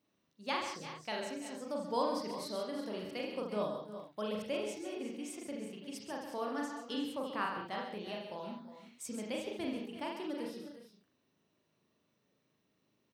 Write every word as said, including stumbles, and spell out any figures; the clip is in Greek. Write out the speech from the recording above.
Γεια σου! Καλώς ήρθατε σε αυτό το bonus επεισόδιο με τον Λευτέρη Κοντό. Ο Λευτέρης είναι ιδρυτής της επενδυτικής πλατφόρμας infocapital τελεία com, συμμετέχει επενδυτικά και μετοχικά.